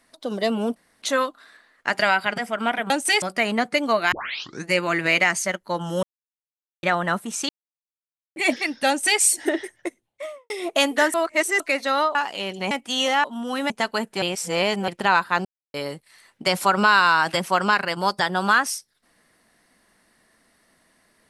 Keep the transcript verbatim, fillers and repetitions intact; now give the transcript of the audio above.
acostumbré mucho a trabajar de forma remota, entonces y no tengo ganas de volver a ser común ir a una oficina. Entonces, entonces eso es lo que yo en esta metida muy me esta cuestión es eh, no ir trabajando de, de forma de forma remota, no más.